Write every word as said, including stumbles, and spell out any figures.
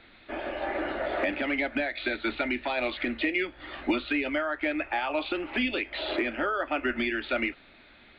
And coming up next, as the semifinals continue, we'll see American Allison Felix in her one hundred meter semifinal.